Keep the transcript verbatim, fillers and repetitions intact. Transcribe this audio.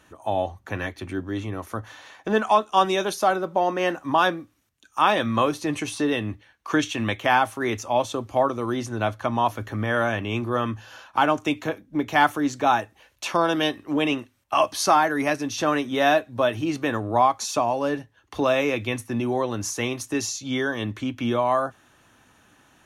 all connect to Drew Brees, you know, for, and then on, on the other side of the ball, man, my, I am most interested in Christian McCaffrey. It's also part of the reason that I've come off of Kamara and Ingram. I don't think McCaffrey's got tournament winning upside, or he hasn't shown it yet, but he's been a rock solid play against the New Orleans Saints this year in P P R.